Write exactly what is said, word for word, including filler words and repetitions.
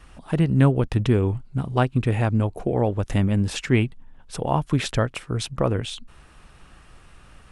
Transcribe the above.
I didn't know what to do, not liking to have no quarrel with him in the street, so off we starts for his brother's.